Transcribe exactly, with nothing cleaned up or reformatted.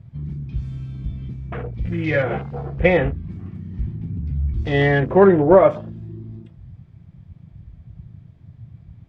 the uh, pan, and according to Russ,